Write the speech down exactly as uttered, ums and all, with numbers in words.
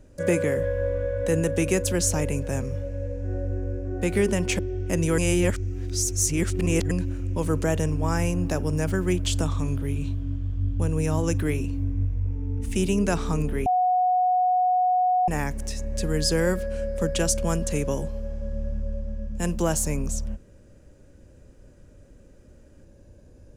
Bigger than the bigots reciting them. Bigger than tr- and your over bread and wine that will never reach the hungry. When we all agree, feeding the hungry, an act to reserve for just one table, and blessings